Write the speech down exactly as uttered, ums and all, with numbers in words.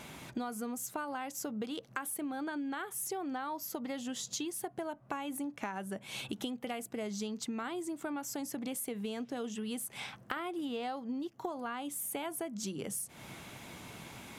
Nós vamos falar sobre a Semana Nacional sobre a Justiça pela Paz em Casa. E quem traz pra gente mais informações sobre esse evento é o juiz Ariel Nicolai César Dias.